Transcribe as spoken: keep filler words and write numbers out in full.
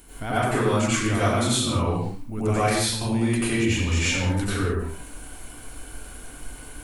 After lunch, we got into snow, with ice only occasionally showing through.